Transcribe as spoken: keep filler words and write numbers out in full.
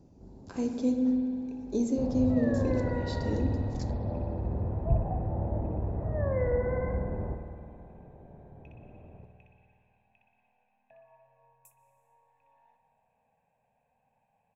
I can. Is it okay if you repeat the question?